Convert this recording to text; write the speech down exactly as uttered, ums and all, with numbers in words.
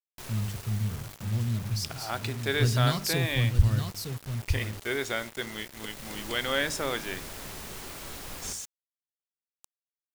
Ah, qué interesante. Qué interesante, muy, muy, muy bueno eso, oye.